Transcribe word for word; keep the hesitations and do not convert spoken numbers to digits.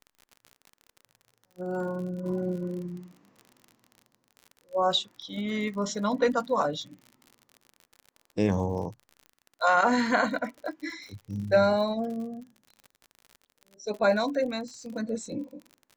Hum, eu acho que você não tem tatuagem. Errou. Ah, Hum, então, seu pai não tem menos de cinquenta e cinco.